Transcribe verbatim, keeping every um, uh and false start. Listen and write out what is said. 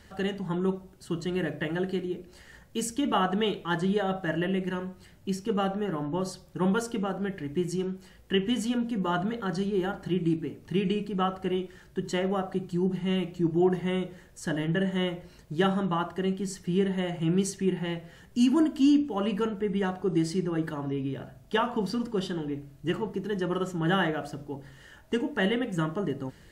करें तो हम लोग सोचेंगे रेक्टेंगल के लिए। इसके बाद में आ जाइए आप पैरेललोग्राम, इसके बाद में रोम्बस, रोम्बस के बाद में ट्रेपेजियम, ट्रेपेजियम के बाद में आ जाइए यार थ्री डी पे। थ्री डी की बात करें तो चाहे वो आपके क्यूब हैं, क्यूबोर्ड हैं, सिलेंडर हैं, या हम बात करें कि स्फीयर है, हेमिस्फीयर है, इवन की पॉलीगन पे भी आपको देसी दवाई काम देगी यार। क्या खूबसूरत क्वेश्चन होंगे, देखो कितने जबरदस्त, मजा आएगा आप सबको। देखो पहले मैं एग्जांपल देता हूँ।